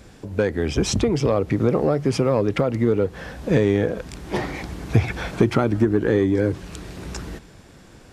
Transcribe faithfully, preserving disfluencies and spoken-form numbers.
Beggars. This stings a lot of people. They don't like this at all. They tried to give it a, a uh, they, they tried to give it a, uh,